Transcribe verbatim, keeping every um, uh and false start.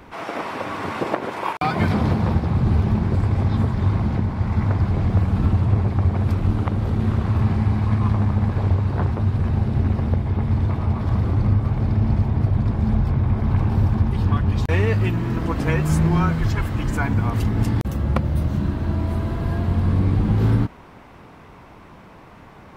Hotels nur geschäftlich sein darf.